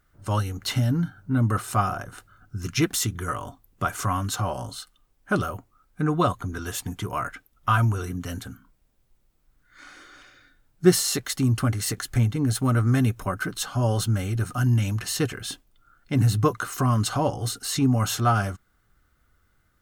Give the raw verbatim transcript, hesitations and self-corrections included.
Volume ten, Number five, The Gypsy Girl by Frans Hals. Hello, and welcome to Listening to Art. I'm William Denton. This sixteen twenty-six painting is one of many portraits Hals made of unnamed sitters. In his book Frans Hals, Seymour Slive